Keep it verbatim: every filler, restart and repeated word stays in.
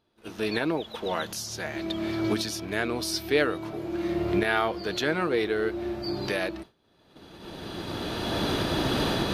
The nanoquartz sand, which is nanospherical. Now, the generator that